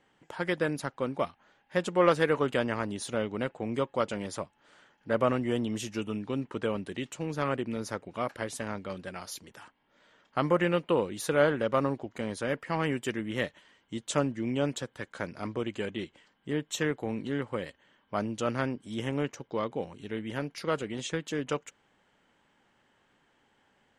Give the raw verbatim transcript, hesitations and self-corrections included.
파괴된 사건과 헤즈볼라 세력을 겨냥한 이스라엘군의 공격 과정에서 레바논 유엔 임시주둔군 부대원들이 총상을 입는 사고가 발생한 가운데 나왔습니다. 안보리는 또 이스라엘 레바논 국경에서의 평화 유지를 위해 이천육 년 채택한 안보리 결의 천칠백일 호의 완전한 이행을 촉구하고 이를 위한 추가적인 실질적